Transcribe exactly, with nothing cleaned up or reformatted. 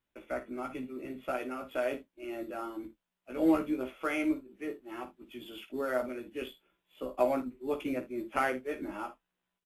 the fact I'm not going to do inside and outside, and um, I don't want to do the frame of the bitmap, which is a square. I'm going to just, so I want to be looking at the entire bitmap.